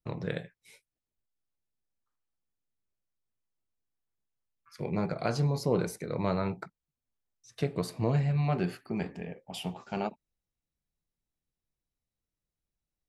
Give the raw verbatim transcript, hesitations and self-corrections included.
ので、そう、なんか味もそうですけど、まあなんか、結構その辺まで含めて和食かな。